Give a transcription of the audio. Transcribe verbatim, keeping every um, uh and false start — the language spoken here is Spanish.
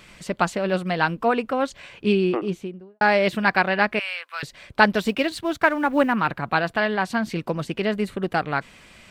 ese paseo de los melancólicos y, y sin duda es una carrera que, pues, tanto si quieres buscar una buena marca para estar en la Sunsilk como si quieres disfrutarla